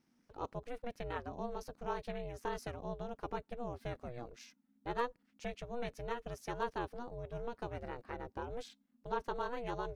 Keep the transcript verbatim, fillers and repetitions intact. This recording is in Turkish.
Apokrif metinlerde olması Kur'an-ı Kerim'in insan eseri olduğunu kabak gibi ortaya koyuyormuş. Neden? Çünkü bu metinler Hristiyanlar tarafından uydurma kabul edilen kaynaklarmış. Bunlar tamamen yalan